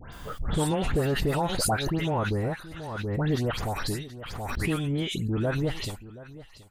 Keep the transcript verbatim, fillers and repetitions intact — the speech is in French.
Son nom fait référence à Clément Habert, ingénieur français, pionnier de l'aviation.